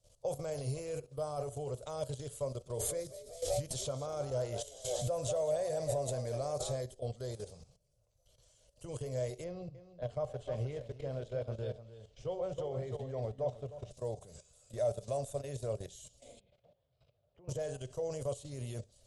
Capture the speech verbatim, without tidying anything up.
of mijn Heer ware voor het aangezicht van de profeet die te Samaria is. Dan zou hij hem van zijn melaatsheid ontledigen. Toen ging hij in en gaf het zijn Heer te kennen, zeggende: zo en zo heeft de jonge dochter gesproken, die uit het land van Israël is. Toen zeide de koning van Syrië: